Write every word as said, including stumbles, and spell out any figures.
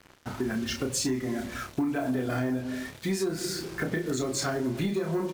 Bilder mit Spaziergängern, Hunde an der Leine. Dieses Kapitel soll zeigen, wie der Hund